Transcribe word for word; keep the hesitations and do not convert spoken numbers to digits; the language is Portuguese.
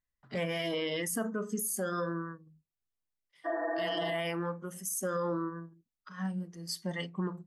É, essa profissão, ela é uma profissão. Ai, meu Deus, peraí, como